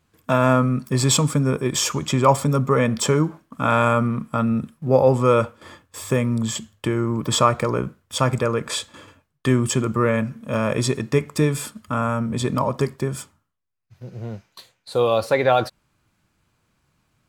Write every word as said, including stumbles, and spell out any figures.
Um, is this something that it switches off in the brain too? Um, and what other things do the psychedel- psychedelics do to the brain? Uh, is it addictive? Um, is it not addictive? Mm-hmm. So uh, psychedelics